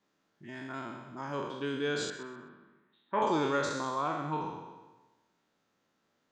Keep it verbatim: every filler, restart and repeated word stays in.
And uh, I hope to do this for hopefully the rest of my life, and hope